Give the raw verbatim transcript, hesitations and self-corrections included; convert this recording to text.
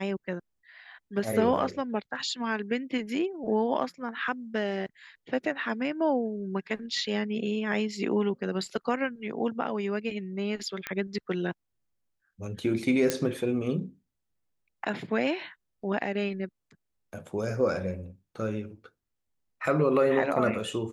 معاه وكده. بس هو ايوه ايوه. اصلا مرتاحش مع البنت دي، وهو اصلا حب فاتن حمامة، وما كانش يعني ايه عايز يقوله كده، بس قرر انه يقول بقى ويواجه الناس والحاجات دي كلها. ما انتي قلتي لي اسم الفيلم ايه؟ افواه وارانب. افواه وارانب، طيب. حلو والله، حلو ممكن ابقى قوي. اشوف.